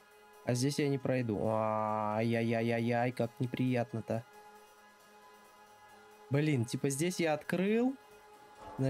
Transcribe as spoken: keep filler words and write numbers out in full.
А здесь я не пройду. Ай-яй-яй-яй, как неприятно-то. Блин, типа здесь я открыл.